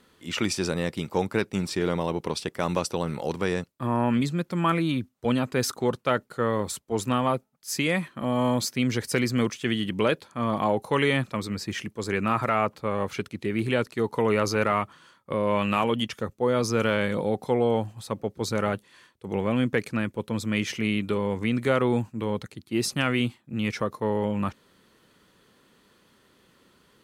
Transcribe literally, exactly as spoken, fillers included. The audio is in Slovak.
Išli ste za nejakým konkrétnym cieľom, alebo proste kam vás to len odveje? My sme to mali poňaté skôr tak spoznávacie, s tým, že chceli sme určite vidieť Bled a okolie. Tam sme si išli pozrieť na hrad, všetky tie vyhliadky okolo jazera, na lodičkách po jazere, okolo sa popozerať. To bolo veľmi pekné. Potom sme išli do Vindgaru, do takej tiesňavy, niečo ako na